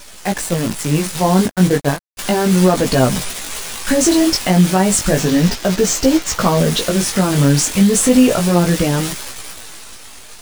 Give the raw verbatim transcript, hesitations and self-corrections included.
Excellencies Von Underduck and Rub-a-Dub, President and Vice President of the States College of Astronomers in the city of Rotterdam,